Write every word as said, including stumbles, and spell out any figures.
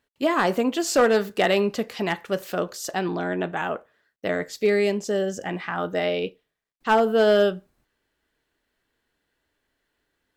yeah, I think just sort of getting to connect with folks and learn about their experiences and how they, how the